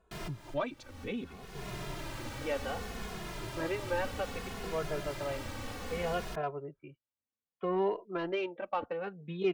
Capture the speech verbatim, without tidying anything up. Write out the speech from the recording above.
Quite a baby. किया था मेरी मैथ का फिजिक्स बहुत डरता था भाई, मेरी हालत खराब होती थी। तो मैंने इंटर पास करने के बाद बीए